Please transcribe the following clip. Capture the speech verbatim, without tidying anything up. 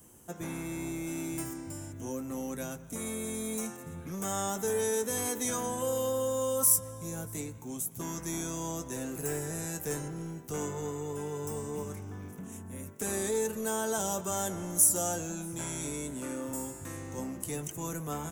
David, honor a ti, Madre de Dios, y a ti, custodio del Redentor. Eterna alabanza al niño con quien forma